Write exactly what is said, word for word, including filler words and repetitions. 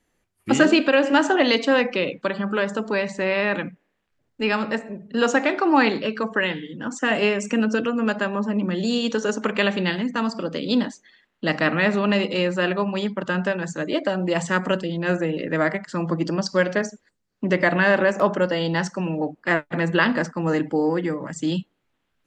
O sea, sí, Sí, pero es más sobre el hecho de que, por ejemplo, esto puede ser, digamos, es- lo sacan como el eco-friendly, ¿no? O sea, es que nosotros no matamos animalitos, eso porque al final necesitamos proteínas. La carne es, una, es algo muy importante de nuestra dieta, ya sea proteínas de, de vaca que son un poquito más fuertes, de carne de res, o proteínas como carnes blancas, como del pollo o así.